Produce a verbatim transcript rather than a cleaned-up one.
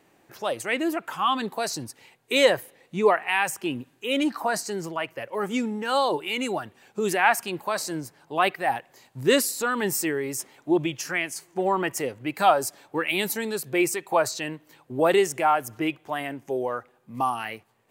place, right? Those are common questions. If you are asking any questions like that, or if you know anyone who's asking questions like that, this sermon series will be transformative because we're answering this basic question, what is God's big plan for my